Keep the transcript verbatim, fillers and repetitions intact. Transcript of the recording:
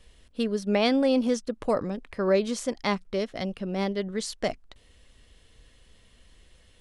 He was manly in his deportment, courageous and active, and commanded respect.